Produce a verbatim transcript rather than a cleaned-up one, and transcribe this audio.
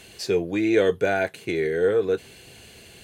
So we are back here. Let's